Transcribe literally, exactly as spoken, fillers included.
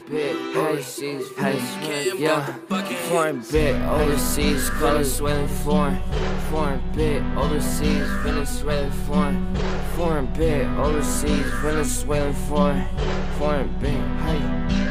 Bit overseas, hey, yeah, foreign bit overseas, Venezuelan foreign, foreign bit overseas, Venezuelan foreign, foreign bit overseas, Venezuelan foreign, foreign bit, hey.